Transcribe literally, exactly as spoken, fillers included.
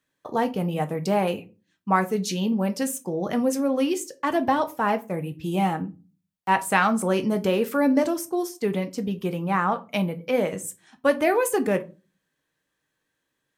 Like any other day, Martha Jean went to school and was released at about five thirty p.m. That sounds late in the day for a middle school student to be getting out, and it is, but there was a good